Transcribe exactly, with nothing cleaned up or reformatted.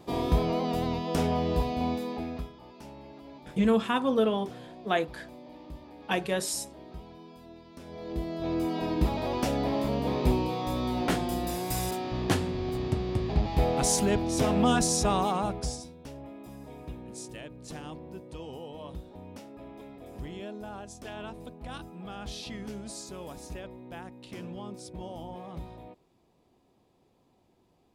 You know, have a little, like, I guess, I slipped on my socks and stepped out the door. Realized that I forgot my shoes, so I stepped back in once more.